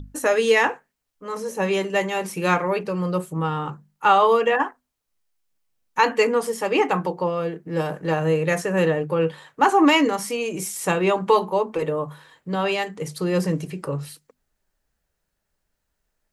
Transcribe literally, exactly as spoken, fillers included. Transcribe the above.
sabía, no se sabía el daño del cigarro y todo el mundo fumaba. Ahora, antes no se sabía tampoco la, la desgracia del alcohol. Más o menos sí sabía un poco, pero no habían estudios científicos.